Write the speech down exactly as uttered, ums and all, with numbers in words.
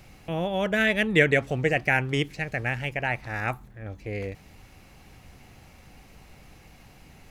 อ๋อได้งั้นเดี๋ยวเดี๋ยวผมไปจัดการบีฟช่างแต่งหน้าให้ก็ได้ครับโอเค